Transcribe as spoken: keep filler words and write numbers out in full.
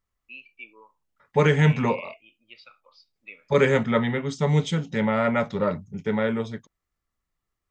artístico Por ejemplo, eh, y, y esas cosas. Dime. por ejemplo, a mí me gusta mucho el tema natural, el tema de los